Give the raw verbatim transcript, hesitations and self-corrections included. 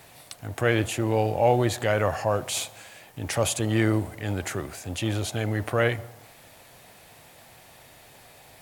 And pray that you will always guide our hearts in trusting you in the truth. In Jesus' name we pray.